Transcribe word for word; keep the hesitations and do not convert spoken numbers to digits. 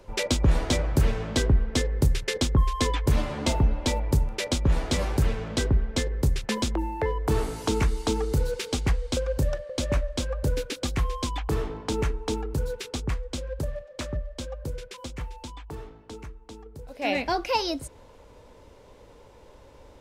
Okay. Okay, it's...